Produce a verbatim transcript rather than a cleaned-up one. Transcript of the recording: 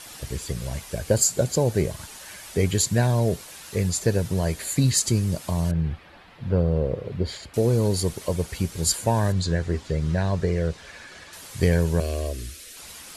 everything like that. That's that's all they are. They just now, instead of like feasting on the the spoils of other people's farms and everything, now they're they're um,